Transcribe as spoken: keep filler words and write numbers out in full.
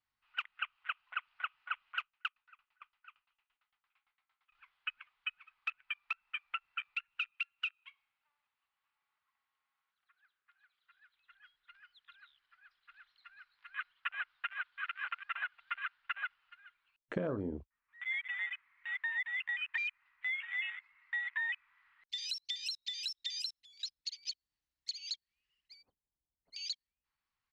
Curlew.